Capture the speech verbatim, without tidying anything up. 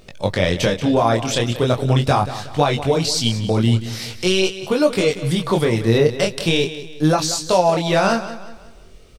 Ok, cioè tu hai, tu sei di quella comunità, tu hai i tuoi simboli, e quello che Vico vede è che la storia